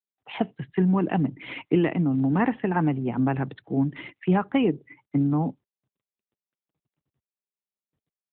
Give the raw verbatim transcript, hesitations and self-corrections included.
حفظ السلم والأمن، إلا أنه الممارسة العملية عمالها بتكون فيها قيد، أنه